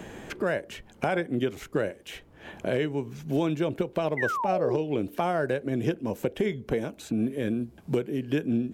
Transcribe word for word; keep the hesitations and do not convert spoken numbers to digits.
Scratch. I didn't get a scratch. I was, one jumped up out of a spider hole and fired at me and hit my fatigue pants, and, and but it didn't